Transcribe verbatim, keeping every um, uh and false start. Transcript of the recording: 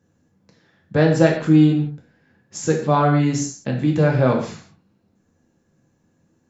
Benzac Cream Sigvaris and Vitahealth